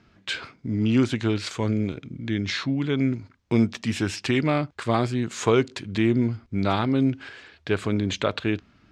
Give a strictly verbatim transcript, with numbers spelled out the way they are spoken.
Musicals von den Schulen. Und dieses Thema quasi folgt dem Namen, der von den Stadträten